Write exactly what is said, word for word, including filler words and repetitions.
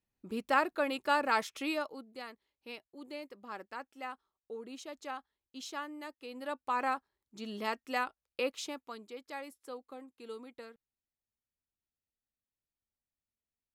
भितारकणिका राश्ट्रीय उद्यान हें उदेंत भारतांतल्या ओडिशाच्या ईशान्य केंद्रपारा जिल्ह्यांतल्या एकशें पंचेचाळीस चौखण किमी.